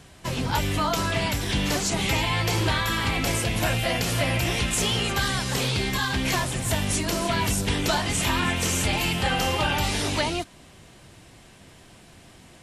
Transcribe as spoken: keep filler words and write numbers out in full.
Are you up for it? Put your hand in mine. It's a perfect fit. Team up, team up, cause it's up to us. But it's hard to save the world when you